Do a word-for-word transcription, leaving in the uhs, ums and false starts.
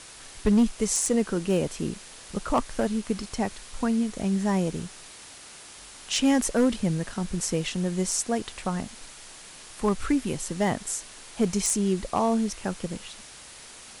Beneath this cynical gaiety, Lecoq thought he could detect poignant anxiety. Chance owed him the compensation of this slight triumph, for previous events had deceived all his calculations.